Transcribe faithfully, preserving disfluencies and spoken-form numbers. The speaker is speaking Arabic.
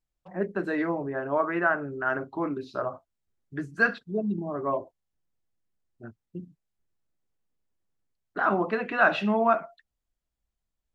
حته زيهم يعني، هو بعيد عن عن الكل الصراحه، بالذات في فن المهرجان. لا هو كده كده عشان هو